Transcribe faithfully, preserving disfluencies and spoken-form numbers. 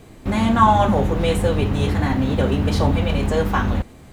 แน่นอนโหคุณเมย์เซอร์วิสดีขนาดนี้เดี๋ยวอิงไปชมให้เมเนเจอร์ฟังเลย